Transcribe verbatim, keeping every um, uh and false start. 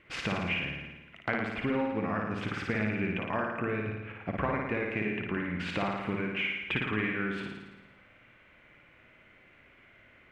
Astonishing. I was thrilled when Artlist expanded into ArtGrid, a product dedicated to bringing stock footage to creators